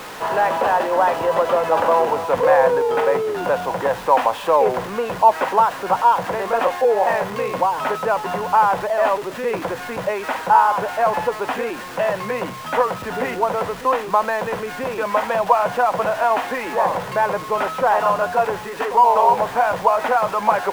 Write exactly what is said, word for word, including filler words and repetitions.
Black Scallywag was on the phone with some mad living baby. Special guest on my show. It's me, off the block to the ox, they metaphor. And me, wow. The W I, the L, the D, the C H I, the L to the D. And me, Percy P, one of the three. My man Emmy D, and my man Wild Child for the L P. Yeah. Madlib's on the track, and on the gutters D J Roll. So I'ma pass Wild Child the microphone.